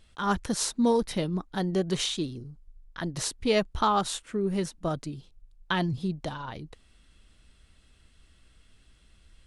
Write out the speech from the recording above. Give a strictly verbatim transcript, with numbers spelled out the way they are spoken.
Arthur smote him under the shield, and the spear passed through his body, and he died.